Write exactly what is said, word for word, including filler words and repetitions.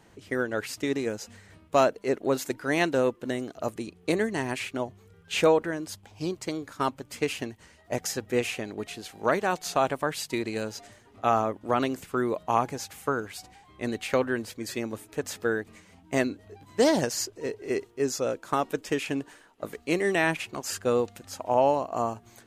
here in our studios, but it was the grand opening of the International Children's Painting Competition exhibition, which is right outside of our studios, uh, running through August first in the Children's Museum of Pittsburgh. And this is a competition of international scope. It's all uh,